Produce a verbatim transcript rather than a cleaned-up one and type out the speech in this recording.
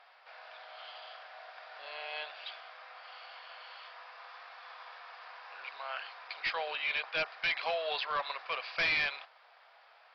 And there's my control unit. That big hole is where I'm going to put a fan